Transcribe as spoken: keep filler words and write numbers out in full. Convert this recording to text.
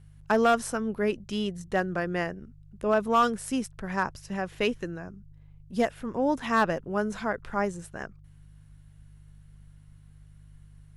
I love some great deeds done by men, though I've long ceased perhaps to have faith in them, yet from old habit one's heart prizes them.